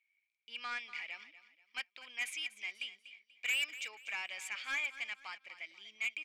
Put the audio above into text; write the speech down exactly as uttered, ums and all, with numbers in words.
ಇಮಾನ್ ಧರಂ ಮತ್ತು ನಸೀಬ್ನಲ್ಲಿ ಪ್ರೇಮ್ ಚೋಪ್ರಾರ ಸಹಾಯಕನ ಪಾತ್ರದಲ್ಲಿ ನಟಿ